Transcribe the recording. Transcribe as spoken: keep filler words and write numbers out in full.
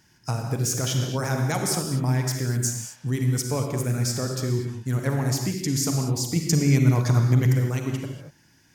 uh, the discussion that we're having. That was certainly my experience reading this book, is then I start to, you know, everyone I speak to, someone will speak to me and then I'll kind of mimic their language.